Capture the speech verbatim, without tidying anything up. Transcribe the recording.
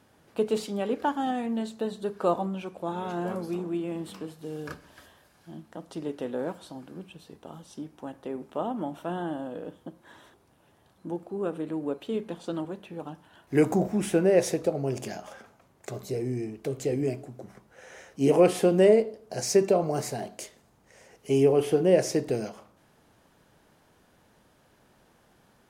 Qui était signalé par un, une espèce de corne, je crois. Hein, oui, oui, une espèce de... Hein, quand il était l'heure, sans doute, je ne sais pas s'il pointait ou pas, mais enfin, euh, beaucoup à vélo ou à pied et personne en voiture. Hein. Le coucou sonnait à sept heures moins le quart, quand il y a eu, tant qu'il y a eu un coucou. Il ressonnait à sept heures moins cinq, et il ressonnait à sept heures.